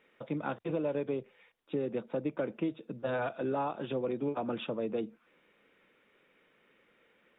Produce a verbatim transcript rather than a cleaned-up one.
مستقیم اغیزه لري چې د اقتصادي کړکېچ د لا ژورېدو عمل شوی دی.